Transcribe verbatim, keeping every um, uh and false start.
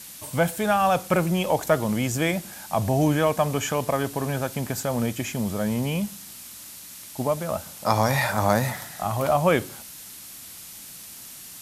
Ve finále první oktagon výzvy a bohužel tam došel pravděpodobně zatím ke svému nejtěžšímu zranění. Kuba Běle. Ahoj, ahoj. Ahoj, ahoj.